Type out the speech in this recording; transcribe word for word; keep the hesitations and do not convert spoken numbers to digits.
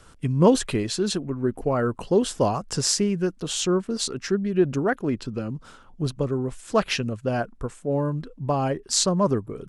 In most cases, it would require close thought to see that the service attributed directly to them was but a reflection of that performed by some other good.